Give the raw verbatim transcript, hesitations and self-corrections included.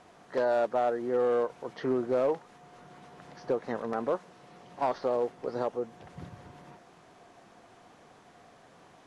uh, about a year or two ago. Still can't remember. Also, with the help of